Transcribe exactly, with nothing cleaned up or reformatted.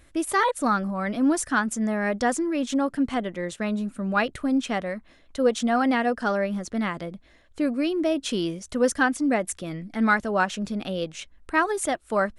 Besides Longhorn, in Wisconsin there are a dozen regional competitors ranging from white twin cheddar, to which no annatto coloring has been added, through Green Bay cheese to Wisconsin Redskin and Martha Washington Age, proudly set forth